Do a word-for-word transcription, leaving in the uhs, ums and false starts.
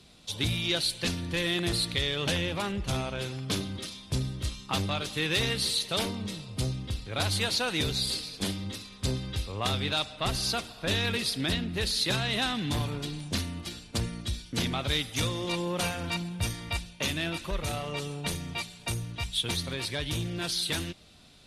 Días te tienes que levantar. Aparte de esto, gracias a Dios, la vida pasa felizmente si hay amor. Mi madre llora en el corral, sus tres gallinas se han